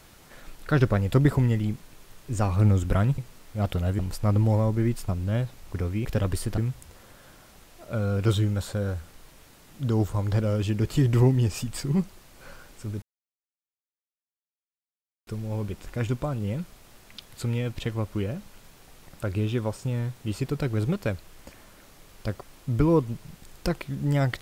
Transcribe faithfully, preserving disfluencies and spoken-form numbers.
Každopádně to bychom měli záhadnou zbraň. Já to nevím, snad mohla objevit, snad ne, kdo ví, která by si tam. E, dozvíme se, doufám teda, že do těch dvou měsíců, co by to mohlo být. Každopádně, co mě překvapuje, tak je, že vlastně, když si to tak vezmete, tak bylo tak nějak